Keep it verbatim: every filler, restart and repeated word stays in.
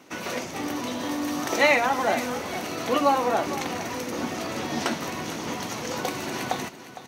ஏய் வரக்கூடாது, உள்ள வரக்கூடாது.